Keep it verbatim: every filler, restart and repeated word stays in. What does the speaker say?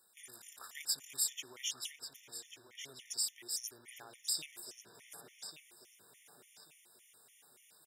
some situations, situations,